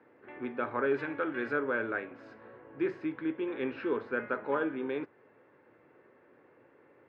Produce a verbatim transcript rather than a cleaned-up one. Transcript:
with the horizontal reservoir lines. This C-clipping ensures that the coil remains